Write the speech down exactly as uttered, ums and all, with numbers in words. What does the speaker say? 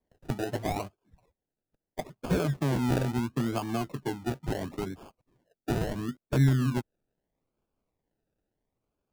multiple book launches, um, and then